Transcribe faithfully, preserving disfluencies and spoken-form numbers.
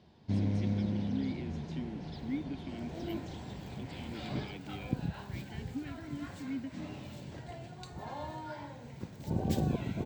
Tip number three is to read the fine print. It's always a good idea. Whoever wants to read the